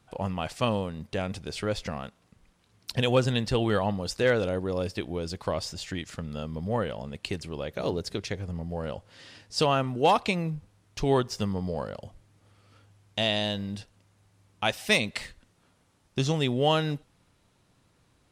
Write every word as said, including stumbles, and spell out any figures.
on my phone down to this restaurant. And it wasn't until we were almost there that I realized it was across the street from the memorial. And the kids were like, oh, let's go check out the memorial. So I'm walking towards the memorial. And I think there's only one